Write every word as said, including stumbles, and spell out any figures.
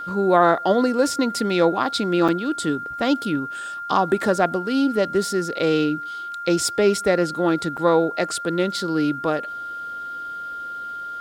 who are only listening to me or watching me on YouTube. Thank you, uh, because I believe that this is a a space that is going to grow exponentially, but